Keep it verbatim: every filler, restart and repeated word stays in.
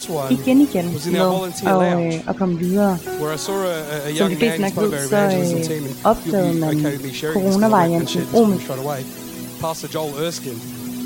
Igen igen med at, at komme videre. Som de fleste nok ved, så øh, opdagede man coronavarianten Omikron